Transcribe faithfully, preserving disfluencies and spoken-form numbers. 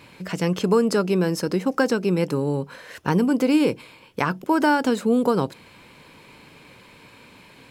가장 기본적이면서도 효과적임에도 많은 분들이 약보다 더 좋은 건 없